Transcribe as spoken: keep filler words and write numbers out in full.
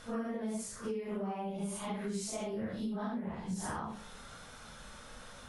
When the mist cleared away, his head grew steadier. He wondered at himself.